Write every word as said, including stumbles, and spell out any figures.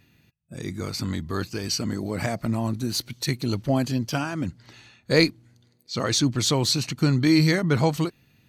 There you go. Some of your birthdays, some of your what happened on this particular point in time. And hey, sorry Super Soul Sister couldn't be here, but hopefully